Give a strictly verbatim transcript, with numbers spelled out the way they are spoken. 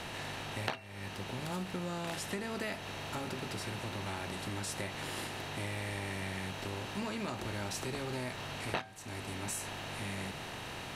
えー、とこのアンプはステレオでアウトプットすることができまして、えー、ともう今これはステレオで、えー、つないでいます。えー